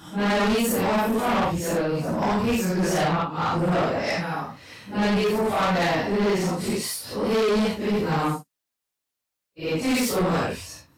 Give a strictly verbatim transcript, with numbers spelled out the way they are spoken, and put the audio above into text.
Men det är fortfarande ompissade liksom. Ompissade skulle säga att man aldrig hör det. Ja. Men det är fortfarande, det är liksom tyst. Och det är jätteviktigt när man det är tyst och mörkt.